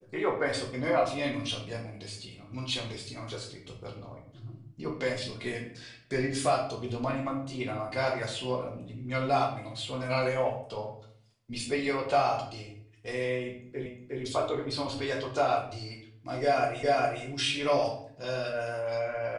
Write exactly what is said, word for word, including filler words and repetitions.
Perché io penso che noi alla fine non abbiamo un destino, non c'è un destino già scritto per noi. Io penso che per il fatto che domani mattina magari il mio allarme non suonerà alle otto, mi sveglierò tardi e per il, per il fatto che mi sono svegliato tardi magari, magari uscirò eh,